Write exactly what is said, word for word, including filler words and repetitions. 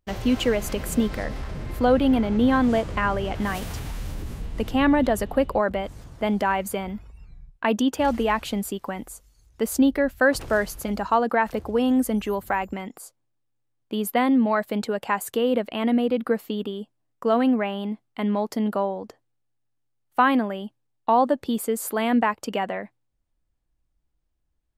A futuristic sneaker, floating in a neon-lit alley at night. The camera does a quick orbit, then dives in. I detailed the action sequence. The sneaker first bursts into holographic wings and jewel fragments. These then morph into a cascade of animated graffiti, glowing rain, and molten gold. Finally, all the pieces slam back together,